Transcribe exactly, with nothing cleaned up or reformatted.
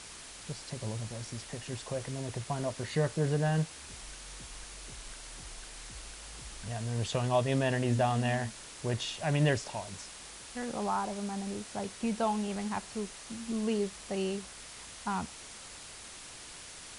Just take a look at this, these pictures quick, and then we can find out for sure if there's a den. Yeah, and they're showing all the amenities down there, which, I mean, there's tons. There's a lot of amenities. Like, you don't even have to leave the um,